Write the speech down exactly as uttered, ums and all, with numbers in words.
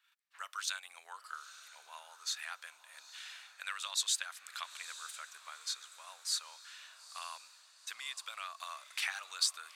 representing a worker, you know, while all this happened, and and there was also staff from the company that were affected by this as well. So um, to me, it's been a, a catalyst to